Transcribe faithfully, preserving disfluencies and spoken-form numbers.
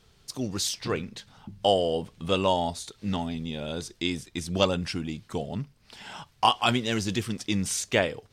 School restraint of the last nine years is, is well and truly gone. I, I mean, there is a difference in scale.